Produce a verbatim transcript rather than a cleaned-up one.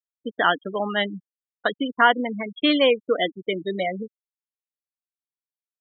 altså hvor man præcis har det, men han tillægger jo altid den bemærkning.